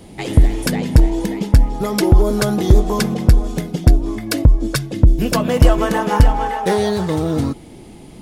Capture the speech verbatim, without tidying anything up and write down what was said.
Number one on the album. Hey,